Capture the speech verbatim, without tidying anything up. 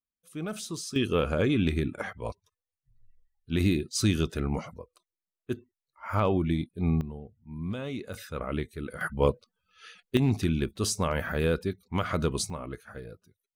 في نفس الصيغة هاي اللي هي الإحباط، اللي هي صيغة المحبط. حاولي إنه ما يأثر عليك الإحباط. أنت اللي بتصنعي حياتك، ما حدا بصنع لك حياتك.